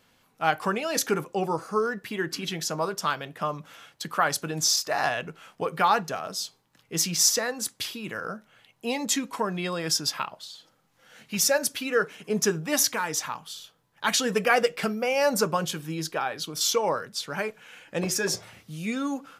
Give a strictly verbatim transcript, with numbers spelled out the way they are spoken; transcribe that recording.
Uh, Cornelius could have overheard Peter teaching some other time and come to Christ, but instead, what God does is he sends Peter into Cornelius's house. He sends Peter into this guy's house. Actually, the guy that commands a bunch of these guys with swords, right? And he says, you